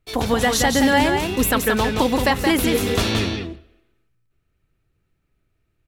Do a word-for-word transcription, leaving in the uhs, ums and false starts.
Pour vos achats de Noël ou simplement pour vous faire plaisir.